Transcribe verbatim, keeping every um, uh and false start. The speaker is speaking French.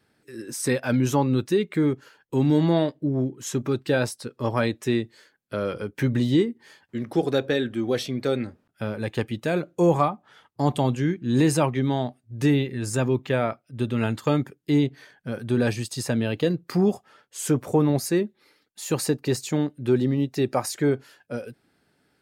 C'est amusant de noter que au moment où ce podcast aura été euh, publié, une cour d'appel de Washington, euh, la capitale, aura entendu les arguments des avocats de Donald Trump et euh, de la justice américaine pour se prononcer sur cette question de l'immunité. Parce que euh,